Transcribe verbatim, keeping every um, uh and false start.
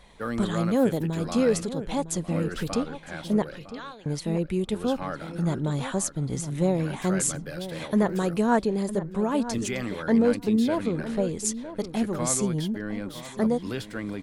But I know that my dearest little pets are very pretty, and that my darling is very beautiful, and that my husband is very handsome, and that my guardian has the brightest and most benevolent face that ever was seen, and that